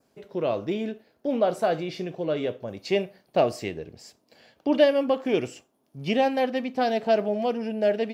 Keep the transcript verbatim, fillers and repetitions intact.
kural değil. Bunlar sadece işini kolay yapman için tavsiyelerimiz. Burada hemen bakıyoruz. Girenlerde bir tane karbon var, ürünlerde bir